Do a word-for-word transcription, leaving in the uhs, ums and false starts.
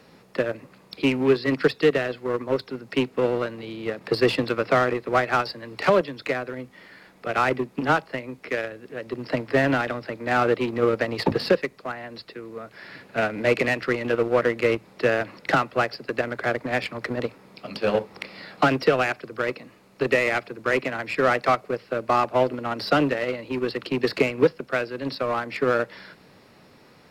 Uh, he was interested, as were most of the people in the uh, positions of authority at the White House in intelligence gathering, but I did not think, uh, I didn't think then, I don't think now, that he knew of any specific plans to uh, uh, make an entry into the Watergate uh, complex at the Democratic National Committee. Until? Until after the break-in. The day after the break-in, I'm sure. I talked with uh, Bob Haldeman on Sunday, and he was at Key Biscayne with the president, so I'm sure